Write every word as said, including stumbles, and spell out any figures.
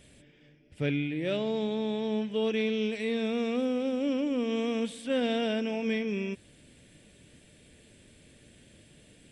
فلينظر الإنسان مما